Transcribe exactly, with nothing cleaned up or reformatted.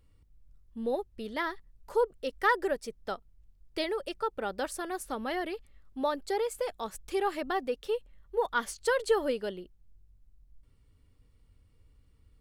ମୋ ପିଲା ଖୁବ୍ ଏକାଗ୍ରଚିତ୍ତ, ତେଣୁ ଏକ ପ୍ରଦର୍ଶନ ସମୟରେ ମଞ୍ଚରେ ସେ ଅସ୍ଥିର ହେବା ଦେଖି ମୁଁ ଆଶ୍ଚର୍ଯ୍ୟ ହୋଇଗଲି।